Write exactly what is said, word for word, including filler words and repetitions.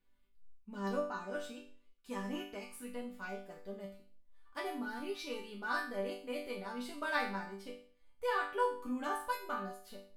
મારો પાડોશી ક્યારેય ટેક્સ રિટર્ન ફાઇલ કરતો નથી અને મારી શેરીમાં દરેકને તેના વિશે બડાઈ મારે છે. તે આટલો ઘૃણાસ્પદ માણસ છે.